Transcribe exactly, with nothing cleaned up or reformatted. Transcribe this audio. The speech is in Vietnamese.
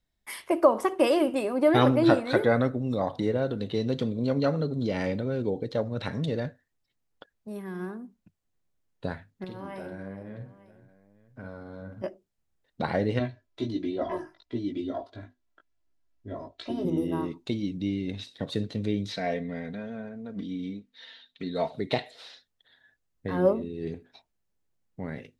Cái cột sắt kỹ chị cũng chưa biết là Không, cái gì thật thật nữa. ra nó cũng ngọt vậy đó, đồ này kia nói chung cũng giống giống, nó cũng dài, nó có ruột ở trong, nó thẳng vậy đó. Vậy hả? Chà, cái gì ta? Rồi. À, Được. đại đi ha, cái gì bị gọt, À, cái gì bị gọt ta? Gọt thì cái gì bị gọt? cái gì đi học sinh sinh viên xài mà nó nó bị bị gọt, bị cắt Ừ. thì ngoài